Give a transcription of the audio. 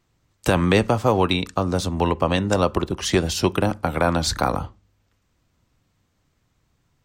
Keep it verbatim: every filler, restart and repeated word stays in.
També va afavorir el desenvolupament de la producció de sucre a gran escala.